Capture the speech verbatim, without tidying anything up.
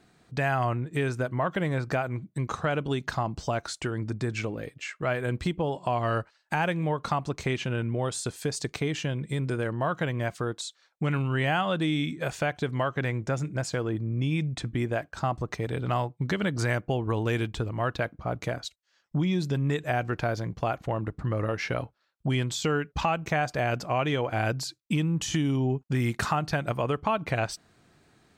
down is that marketing has gotten incredibly complex during the digital age, right? And people are adding more complication and more sophistication into their marketing efforts, when in reality, effective marketing doesn't necessarily need to be that complicated. And I'll give an example related to the MarTech podcast. We use the Knit advertising platform to promote our show. We insert podcast ads, audio ads, into the content of other podcasts.